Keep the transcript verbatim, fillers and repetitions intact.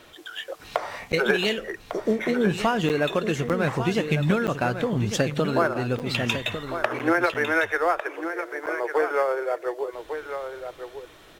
Eh, Miguel, hubo un fallo de la Corte Suprema de Justicia que no lo acató un sector de, bueno, del oficialismo. Y no es la primera vez que lo hace, no es la primera vez que lo hace.